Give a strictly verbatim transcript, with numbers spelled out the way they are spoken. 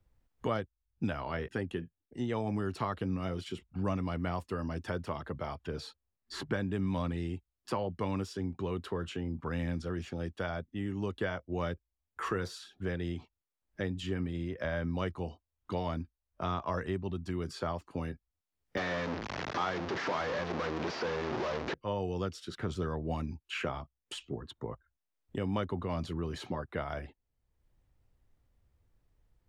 But no, I think it, you know, when we were talking, I was just running my mouth during my TED Talk about this, spending money. It's all bonusing, blowtorching, brands, everything like that. You look at what Chris, Vinny, and Jimmy and Michael Gaughan uh, are able to do at South Point. And I defy anybody to say like, oh, well, that's just because they're a one-shop sports book. You know, Michael Gaughan's a really smart guy.